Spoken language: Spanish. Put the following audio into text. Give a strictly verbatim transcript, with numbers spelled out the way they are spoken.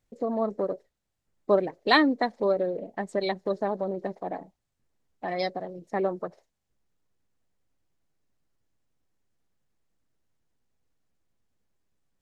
su amor por, por las plantas, por eh, hacer las cosas bonitas para, para allá, para el salón, pues.